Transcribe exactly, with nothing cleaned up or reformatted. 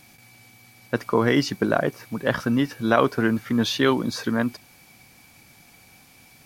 Het cohesiebeleid moet echter niet louter een financieel instrument.